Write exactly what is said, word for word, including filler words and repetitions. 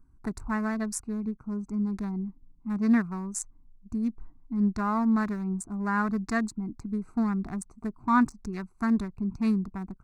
The twilight obscurity closed in again. At intervals, deep and dull mutterings allowed a judgment to be formed as to the quantity of thunder contained by the